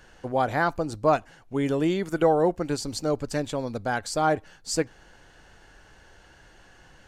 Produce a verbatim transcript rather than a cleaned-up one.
what happens, but we leave the door open to some snow potential on the backside. Six